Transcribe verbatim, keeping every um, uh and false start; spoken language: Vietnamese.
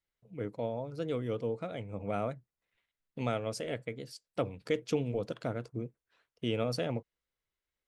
bởi có rất nhiều yếu tố khác ảnh hưởng vào ấy, nhưng mà nó sẽ là cái, cái tổng kết chung của tất cả các thứ, thì nó sẽ là một